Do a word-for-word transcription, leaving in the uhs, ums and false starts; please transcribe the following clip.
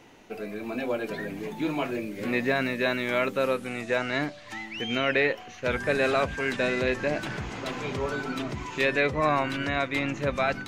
ಮನೆ ಬಾಡಿಗೆ ಕಟ್ಟದಂಗೆ ಜೀವನ ಮಾಡ್ದಂಗೆ. ನಿಜ ನಿಜ ನೀವು ಹೇಳ್ತಾ ಇರೋದು ನಿಜಾನೇ. ಇದು ನೋಡಿ ಸರ್ಕल ಎಲ್ಲ फुल डल है। ये देखो हमने अभी इनसे बात